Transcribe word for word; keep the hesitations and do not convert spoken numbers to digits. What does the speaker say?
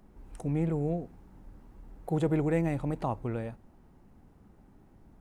กูไม่รู้กูจะไปรู้ได้ไงเขาไม่ตอบกูเลยอะ